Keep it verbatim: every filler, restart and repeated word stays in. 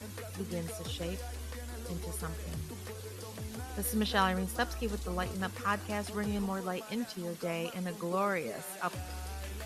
begins to shape into something. This is Michelle Irene Stupski with the Lighten Up Podcast, bringing more light into your day in a glorious, up